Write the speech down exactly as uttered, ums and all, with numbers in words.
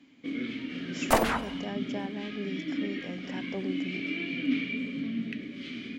Snow Hotel, Jalan Lee Creek, and Katong V